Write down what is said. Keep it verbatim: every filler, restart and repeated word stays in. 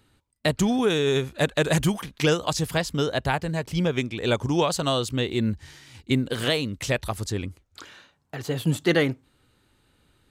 Er du, øh, er, er, er du glad og tilfreds med, at der er den her klimavinkel, eller kunne du også have noget med en, en ren klatrefortælling? Altså, jeg synes, det der